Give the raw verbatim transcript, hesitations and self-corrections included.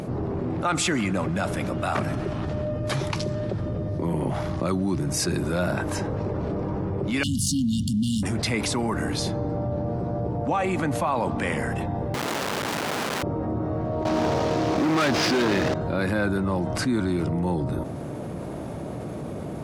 I'm sure you know nothing about it. Oh, I wouldn't say that. You don't seem like a man who takes orders. Why even follow Baird? You might say I had an ulterior motive.